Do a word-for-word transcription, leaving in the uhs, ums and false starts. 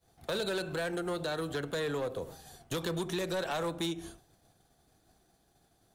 અલગ અલગ બ્રાન્ડનો દારૂ ઝડપાયેલો હતો. જો કે બુટલેગર આરોપી